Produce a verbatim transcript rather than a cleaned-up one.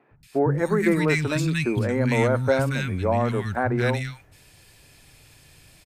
For everyday listening to A M O F M in the yard or patio,